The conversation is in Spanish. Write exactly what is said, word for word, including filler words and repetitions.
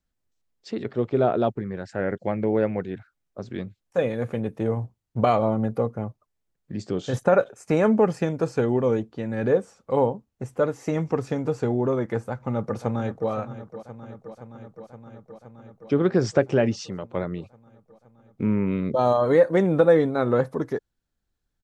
Sí, yo creo que la, la primera, saber cuándo voy a morir. Más bien. Sí, definitivo. Va, va, me toca. Listos. Estar cien por ciento seguro de quién eres o estar cien por ciento seguro de que estás con la persona adecuada. Yo creo que esa está clarísima para mí. Mm, Va, voy a, voy a intentar adivinarlo, es porque